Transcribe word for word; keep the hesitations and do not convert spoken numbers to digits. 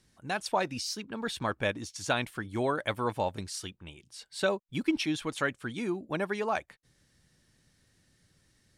And that's why the Sleep Number Smart Bed is designed for your ever-evolving sleep needs. So you can choose what's right for you whenever you like.